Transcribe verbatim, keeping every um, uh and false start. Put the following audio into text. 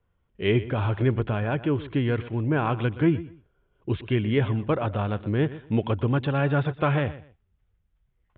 ایک گاہک نے بتایا کہ اس کے ایئر فون میں آگ لگ گئی۔ اس کے لیے ہم پر عدالت میں مقدمہ چلایا جا سکتا ہے۔